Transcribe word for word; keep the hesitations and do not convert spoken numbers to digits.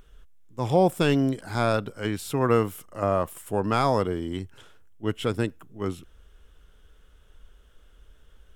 The whole thing had a sort of uh, formality, which I think was